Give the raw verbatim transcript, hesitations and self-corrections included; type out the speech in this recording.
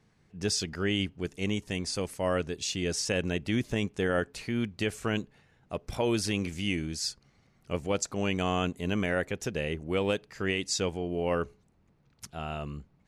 disagree with anything so far that she has said, and I do think there are two different opposing views of what's going on in America today. Will it create civil war? Um,